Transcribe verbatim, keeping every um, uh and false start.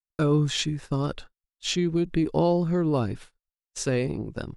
Oh, she thought she would be all her life saying them.